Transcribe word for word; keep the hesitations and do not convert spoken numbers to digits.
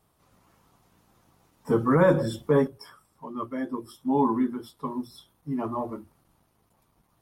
The bread is baked on a bed of small river stones in an oven.